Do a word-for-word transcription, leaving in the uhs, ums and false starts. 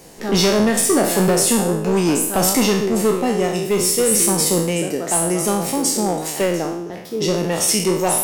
Je remercie la Fondation Rubouye parce que je ne pouvais pas y arriver seule sans son aide, car les enfants sont orphelins. Je remercie de voir